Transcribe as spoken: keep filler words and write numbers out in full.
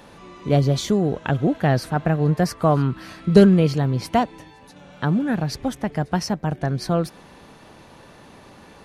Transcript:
Llegeixo algú que es fa preguntes com «D'on neix l'amistat?», amb una resposta que passa per tan sols